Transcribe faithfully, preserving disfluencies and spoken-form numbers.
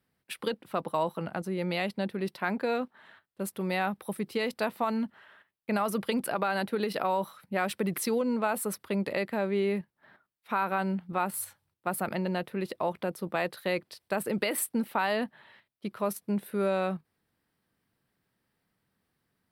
Sprit verbrauchen. Also je mehr ich natürlich tanke, desto mehr profitiere ich davon. Genauso bringt es aber natürlich auch ja, Speditionen was, es bringt L K W-Fahrern was, was am Ende natürlich auch dazu beiträgt, dass im besten Fall die Kosten für